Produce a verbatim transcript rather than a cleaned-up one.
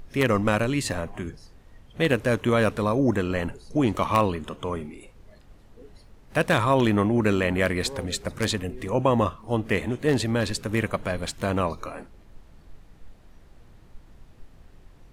Tiedon määrä lisääntyy. Meidän täytyy ajatella uudelleen, kuinka hallinto toimii. Tätä hallinnon uudelleenjärjestämistä presidentti Obama on tehnyt ensimmäisestä virkapäivästään alkaen.